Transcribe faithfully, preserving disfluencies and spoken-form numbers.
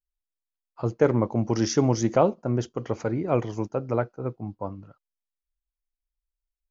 El terme composició musical també es pot referir al resultat de l'acte de compondre.